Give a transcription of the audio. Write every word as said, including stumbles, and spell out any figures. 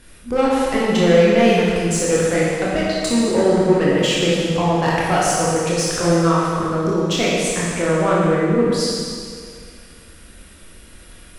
Bluff and Jerry may have considered Frank a bit too old-womanish, making all that fuss over just going off on a little chase after a wandering moose.